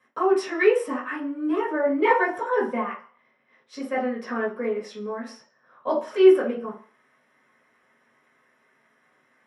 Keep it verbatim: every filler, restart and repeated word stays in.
Oh, Teresa, I never, never thought of that, she said in a tone of greatest remorse. Oh, please let me go